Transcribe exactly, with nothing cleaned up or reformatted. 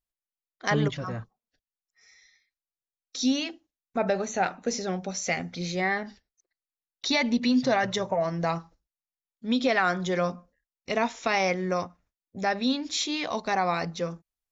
Comincia Allora, te. chi... Vabbè, questa- questi sono un po' semplici, eh? Chi ha dipinto la Sentiamo. Gioconda? Michelangelo, Raffaello, Da Vinci o Caravaggio?